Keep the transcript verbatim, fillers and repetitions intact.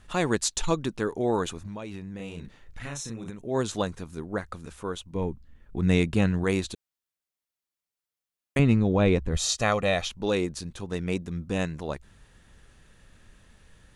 Pirates tugged at their oars with might and main, passing within oar's length of the wreck of the first boat, when they again raised, straining away at their stout ash blades until they made them bend like